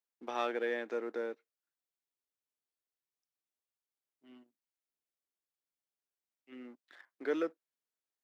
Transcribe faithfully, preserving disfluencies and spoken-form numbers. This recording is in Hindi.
भाग रहे हैं इधर-उधर। हुँ। हुँ, गलत